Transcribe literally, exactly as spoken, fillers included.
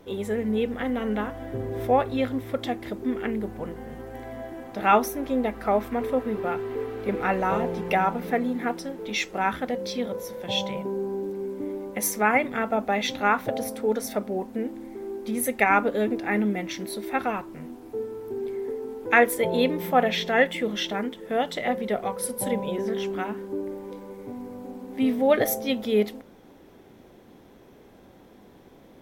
Esel nebeneinander vor ihren Futterkrippen angebunden. Draußen ging der Kaufmann vorüber, dem Allah die Gabe verliehen hatte, die Sprache der Tiere zu verstehen. Es war ihm aber bei Strafe des Todes verboten, diese Gabe irgendeinem Menschen zu verraten. Als er eben vor der Stalltüre stand, hörte er, wie der Ochse zu dem Esel sprach: »Wie wohl es dir geht,